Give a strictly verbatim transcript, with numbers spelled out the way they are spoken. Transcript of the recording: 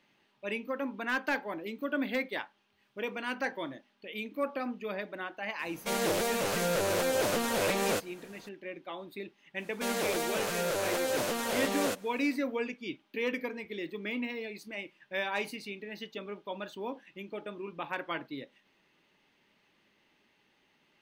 और इंकोटर्म बनाता कौन है? इंकोटर्म है क्या और ये बनाता कौन है? तो इंकोटर्म जो है बनाता है ICC, international trade council and WTO, world. ये जो बॉडीज है वर्ल्ड की ट्रेड करने के लिए जो मेन है, इसमें ICC international chamber of commerce वो इंकोटर्म रूल बाहर पाड़ती है।